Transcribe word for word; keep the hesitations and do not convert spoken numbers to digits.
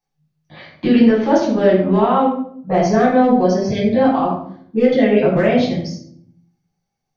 During the First World War Bassano was a centre of military operations.